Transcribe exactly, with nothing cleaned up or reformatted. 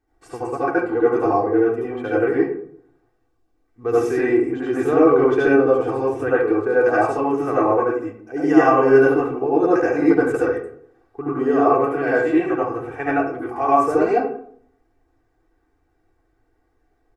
استنصحتك بجودة العربيات دي مش عارف ايه، بس مش بيسرقوا الكاوتشات، ده مش هيحصل سرقة الكاوتشات، هيحصل تسرق العربيات دي. أي عربية داخلة في الموضوع ده تقريبا اتسرقت. كل بيجي عربيات مية وعشرين نروح فاتحين نقل في الحارة الثانية